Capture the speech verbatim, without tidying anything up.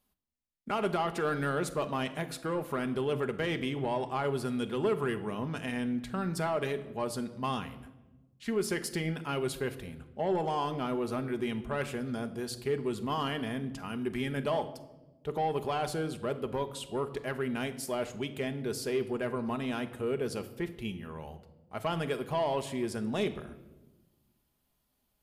Not a doctor or nurse, but my ex-girlfriend delivered a baby while I was in the delivery room, and turns out it wasn't mine. She was sixteen, I was fifteen. All along, I was under the impression that this kid was mine and time to be an adult. Took all the classes, read the books, worked every night slash weekend to save whatever money I could as a fifteen-year-old. I finally get the call she is in labor.